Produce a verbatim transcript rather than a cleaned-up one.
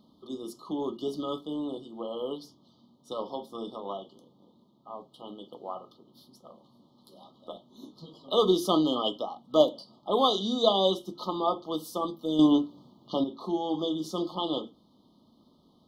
It'll be this cool gizmo thing that he wears, so hopefully he'll like it. I'll try and make it waterproof, so yeah, but it'll be something like that. But I want you guys to come up with something kind of cool, maybe some kind of